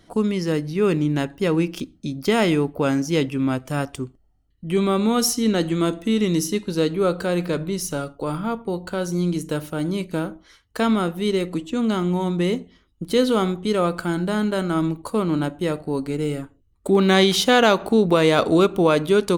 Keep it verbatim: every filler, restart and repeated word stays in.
kumi za jioni na pia wiki ijayo kuanzia Jumatatu. Jumamosi na Jumapili ni siku za jua kali kabisa, kwa hapo kazi nyingi zitafanyika kama vile kuchunga ng'ombe, mchezo wa mpira wa kandanda na mkono na pia kuogelea. Kuna ishara kubwa ya uwepo wa joto